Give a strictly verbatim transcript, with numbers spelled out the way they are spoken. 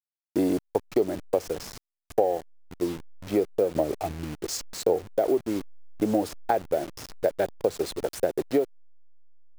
the procurement process for the geothermal amines. So that would be the most advanced that that process would have started. Geo